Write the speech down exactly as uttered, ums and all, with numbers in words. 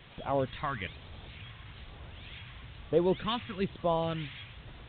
our target. They will constantly spawn